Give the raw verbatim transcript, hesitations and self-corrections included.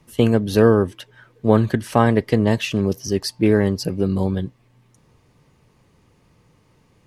Everything observed, one could find a connection with his experience of the moment.